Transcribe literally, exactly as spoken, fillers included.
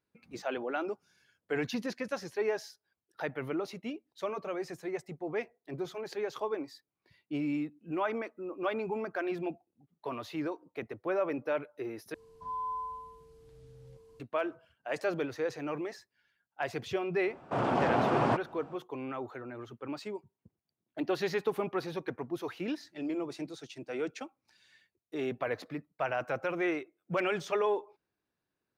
y sale volando. Pero el chiste es que estas estrellas Hypervelocity son otra vez estrellas tipo B, entonces son estrellas jóvenes. Y no hay, me, no hay ningún mecanismo conocido que te pueda aventar eh, estrellas principal a estas velocidades enormes, a excepción de interacción de tres cuerpos con un agujero negro supermasivo. Entonces, esto fue un proceso que propuso Hills en mil novecientos ochenta y ocho eh, para, para tratar de... Bueno, él solo